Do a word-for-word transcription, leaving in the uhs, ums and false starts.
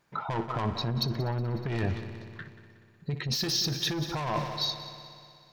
Whole content of Wine or Beer. It consists of two parts.